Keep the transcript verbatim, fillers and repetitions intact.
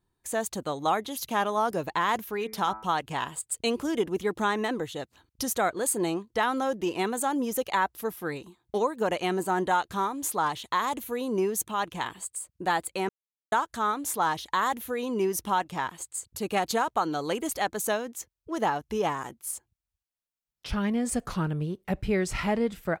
Access to the largest catalog of ad-free top podcasts included with your Prime membership. To start listening, download the Amazon Music app for free or go to amazon.com slash ad-free news podcasts. That's amazon.com slash ad-free news podcasts to catch up on the latest episodes without the ads. China's economy appears headed for